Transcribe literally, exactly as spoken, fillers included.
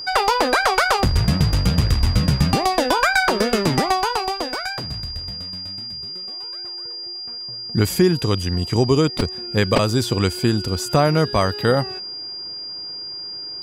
Le filtre du micro brut est basé sur le filtre Steiner-Parker